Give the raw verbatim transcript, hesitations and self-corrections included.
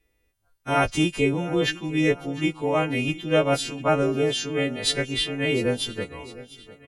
Haatik, egungo eskubide publikoan egitura batzuk badaude zuen eskakizunei erantzuteko.